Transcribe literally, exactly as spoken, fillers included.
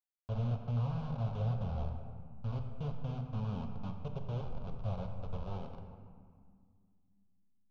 But in the phenomenon of resonance, these two things need to be typical of the product of the wave.